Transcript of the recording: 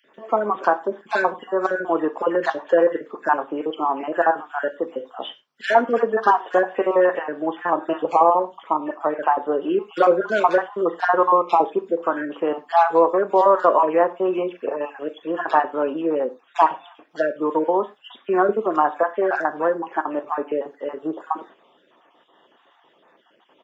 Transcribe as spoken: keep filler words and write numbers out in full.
کار مخصص تغذیه و مولکول دستگاه بهبود تغذیه روزنامه در مدارس بهداشت. در مورد مصرف مشامل‌ها، مشامل‌های غذایی لازمه حالت نکته رو تاکید بکنیم که در واقع با رعایت یک رژیم غذایی صحی و درست نیازی به مصرف انواع مشامل‌های زیستمحیطی